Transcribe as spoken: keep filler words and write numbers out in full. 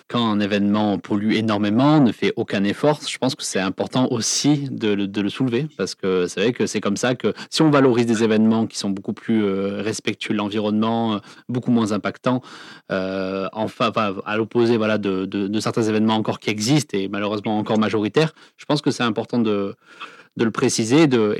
quand un événement pollue énormément, ne fait aucun effort, je pense que c'est important aussi de, de le soulever, parce que c'est vrai que c'est comme ça que si on valorise des événements qui sont beaucoup plus euh, respectueux de l'environnement, euh, beaucoup moins impactants, euh, enfin, enfin, à l'opposé voilà, de, de, de certains événements encore qui existent et malheureusement encore majoritaires, je pense que c'est important de, de le préciser de,